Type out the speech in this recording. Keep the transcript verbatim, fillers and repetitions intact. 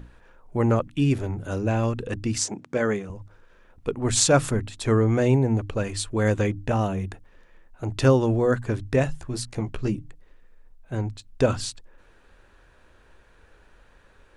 were not even allowed a decent burial, but were suffered to remain in the place where they died until the work of death was complete, and dust